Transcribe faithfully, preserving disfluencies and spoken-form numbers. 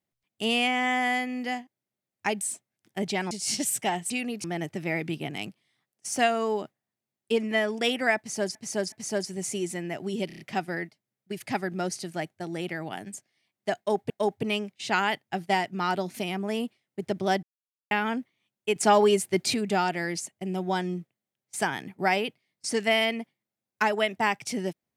And I'd a gentleman to discuss. Do need a minute at the very beginning. So in the later episodes, episodes, episodes of the season that we had covered, we've covered most of like the later ones. The op- opening shot of that model family with the blood down, it's always the two daughters and the one son, right? So then I went back to the